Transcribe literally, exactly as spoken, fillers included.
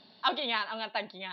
เอากี่งานเอางานแต่งกี่งาน